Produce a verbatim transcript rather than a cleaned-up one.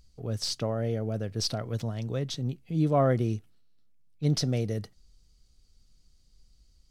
with story or whether to start with language. And you've already intimated